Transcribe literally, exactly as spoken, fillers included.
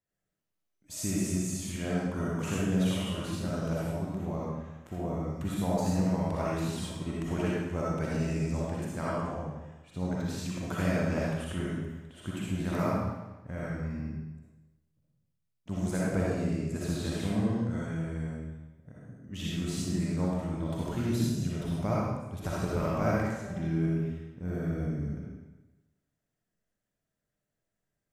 ces, ces, ces sujets que, que je connais bien sûr sur le site internet de la Franco pour, pour euh, plus me renseigner, pour en parler aussi sur les projets que vous pouvez accompagner, des exemples, et cetera. Pour justement mettre aussi du concret derrière tout ce que, tout ce que tu peux dire là. Euh, donc vous accompagnez les associations, euh, j'ai vu aussi des exemples d'entreprises, si je ne me trompe pas, de start-up à impact, de... Euh,